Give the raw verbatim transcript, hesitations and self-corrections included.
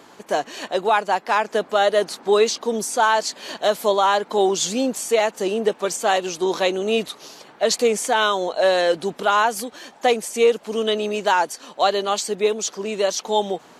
Aguarda a carta para depois começar a falar com os vinte e sete ainda parceiros do Reino Unido. A extensão uh, do prazo tem de ser por unanimidade. Ora, nós sabemos que líderes como